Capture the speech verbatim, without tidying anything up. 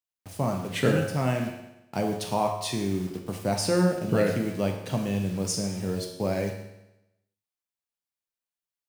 fun. But sure. anytime I would talk to the professor and right. like he would like come in and listen and hear us play,